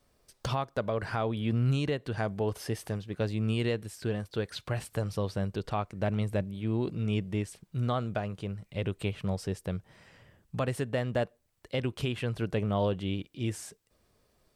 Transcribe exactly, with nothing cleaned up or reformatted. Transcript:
talked about how you needed to have both systems because you needed the students to express themselves and to talk. That means that you need this non-banking educational system. But is it then that education through technology is